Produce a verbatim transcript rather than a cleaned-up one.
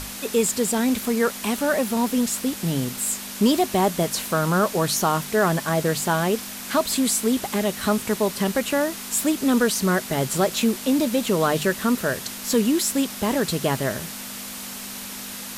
is designed for your ever-evolving sleep needs. Need a bed that's firmer or softer on either side? Helps you sleep at a comfortable temperature? Sleep Number smart beds let you individualize your comfort, so you sleep better together.